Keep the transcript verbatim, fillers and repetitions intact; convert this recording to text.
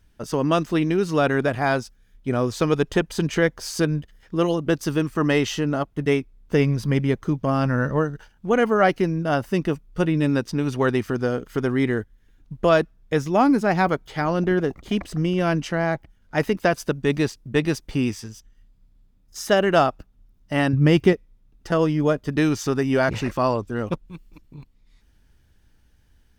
So a monthly newsletter that has, you know, some of the tips and tricks and little bits of information, up-to-date things, maybe a coupon or, or whatever I can uh, think of putting in that's newsworthy for the for the reader. But as long as I have a calendar that keeps me on track, I think that's the biggest biggest piece is set it up and make it tell you what to do so that you actually follow through.